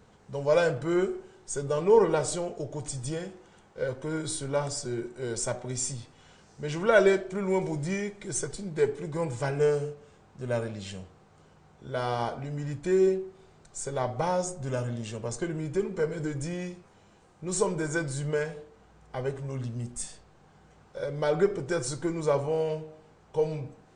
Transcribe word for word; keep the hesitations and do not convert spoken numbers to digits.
Donc voilà un peu, c'est dans nos relations au quotidien euh, que cela euh, s'apprécie. Mais je voulais aller plus loin pour dire que c'est une des plus grandes valeurs de la religion. L'humilité, c'est la base de la religion. Parce que l'humilité nous permet de dire, nous sommes des êtres humains avec nos limites. Euh, malgré peut-être ce que nous avons comme